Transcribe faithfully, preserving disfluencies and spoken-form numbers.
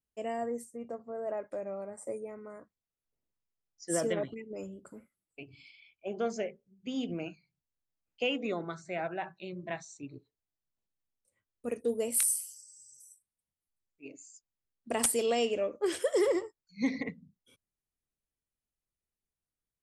Era Distrito Federal, pero ahora se llama Ciudad de Ciudad México. de México. Sí. Entonces, dime, ¿qué idioma se habla en Brasil? Portugués. Yes. Brasileiro.